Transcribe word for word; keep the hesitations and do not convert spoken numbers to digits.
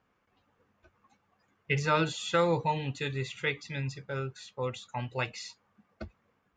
It is also home to the district's municipal sports complex.